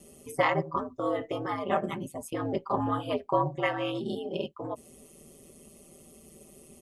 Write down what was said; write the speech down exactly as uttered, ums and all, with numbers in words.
Empezar con todo el tema de la organización de cómo es el cónclave y de cómo